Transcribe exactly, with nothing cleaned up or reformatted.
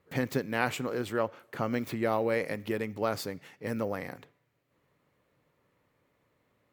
repentant national Israel coming to Yahweh and getting blessing in the land.